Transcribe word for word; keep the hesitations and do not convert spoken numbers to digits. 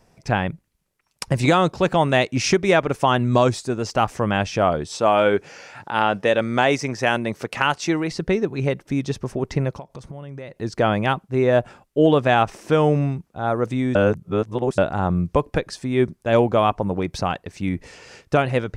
time. If you go and click on that, you should be able to find most of the stuff from our show. So uh, that amazing sounding focaccia recipe that we had for you just before ten o'clock this morning, that is going up there. All of our film uh, reviews, uh, the little um, book picks for you, they all go up on the website if you don't have a